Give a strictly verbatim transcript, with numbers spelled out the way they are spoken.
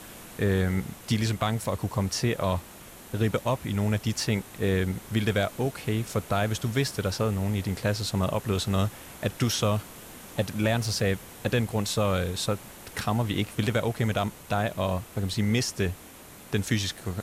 Øh, de er ligesom bange for at kunne komme til at rippe op i nogle af de ting. Øh, ville det være okay for dig, hvis du vidste, der sad nogen i din klasse, som havde oplevet sådan noget, at du så, at læreren så sagde, af den grund, så, så krammer vi ikke. Ville det være okay med dig at, hvad kan man sige, miste den fysiske